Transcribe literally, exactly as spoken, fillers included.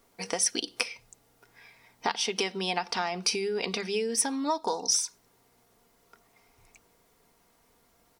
this week. That should give me enough time to interview some locals.